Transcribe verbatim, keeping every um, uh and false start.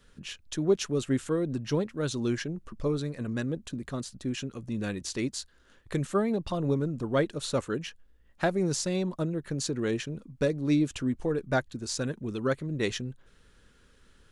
to which was referred the joint resolution proposing an amendment to the Constitution of the United States, conferring upon women the right of suffrage. Having the same under consideration, begged leave to report it back to the Senate with a recommendation